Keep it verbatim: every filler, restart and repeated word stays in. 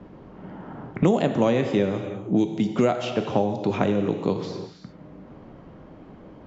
No employer here would begrudge the call to hire locals.